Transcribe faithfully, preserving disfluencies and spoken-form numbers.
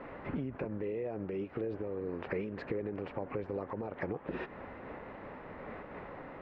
i també en vehicles dels veïns que venen dels pobles de la comarca, no?